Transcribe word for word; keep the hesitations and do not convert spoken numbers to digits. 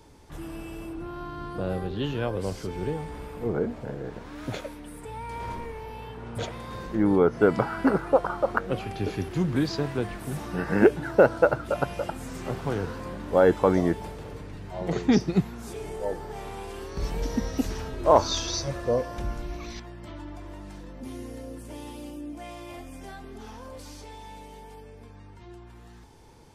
Bah vas-y, gère, maintenant je suis au violet. Hein. Ouais. Il est où, Seb? Ah, tu t'es fait doubler, Seb, là, du coup. Incroyable. Ouais, trois minutes. Ah ouais. Oh, sympa.